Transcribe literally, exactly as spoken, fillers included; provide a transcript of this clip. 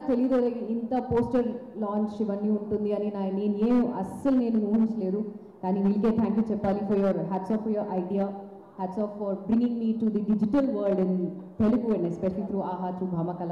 తెలీదు ఇంత poster launch ఇవన్నీ ఉంటుంది అని నేను ఏ అస్సలు నేను ఊహించలేదు. కానీ వీళ్ళకే థ్యాంక్ యూ చెప్పాలి for your hats off for your idea, hats off for bringing me to the digital world in Telugu and especially through ఆహా త్రూ భామకళ.